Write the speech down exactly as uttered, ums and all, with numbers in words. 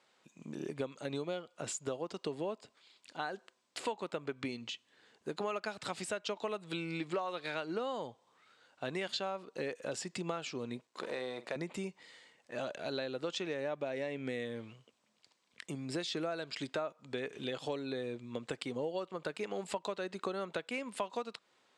גם אני אומר, הסדרות הטובות, אל תדפוק אותם בבינג'. זה כמו לקחת חפיסת שוקולד ולבלוע אותה ככה, לא. אני עכשיו אה, עשיתי משהו, אני אה, קניתי, אה, לילדות שלי היה בעיה עם, אה, עם זה שלא היה להם שליטה ב- לאכול אה, ממתקים. ההוראות ממתקים, או מפרקות, הייתי קונה ממתקים, מפרקות את